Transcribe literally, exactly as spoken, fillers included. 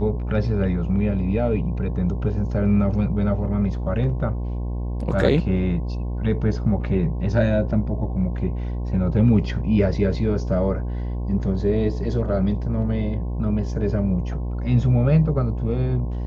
gracias a Dios, muy aliviado y pretendo pues estar en una buen- buena forma a mis cuarenta Ok, para que siempre pues como que esa edad tampoco como que se note mucho y así ha sido hasta ahora. Entonces eso realmente no me, no me estresa mucho. En su momento cuando tuve